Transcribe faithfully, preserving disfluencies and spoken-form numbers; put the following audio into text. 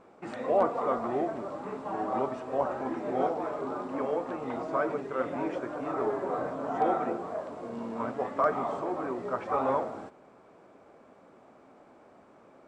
Esportes da Globo, o Globo Esporte ponto com, e ontem sai uma entrevista aqui do, sobre, uma reportagem sobre o Castelão.